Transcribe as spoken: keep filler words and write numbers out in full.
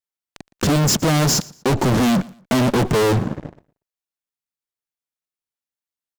Clean Splash, Ocuvite, and Oppo.